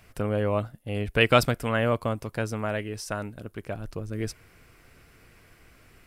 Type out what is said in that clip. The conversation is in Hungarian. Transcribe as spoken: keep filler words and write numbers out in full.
tanulja jól, és pedig azt megtanulja jól, akkor attól kezdve már egészen replikálható az egész.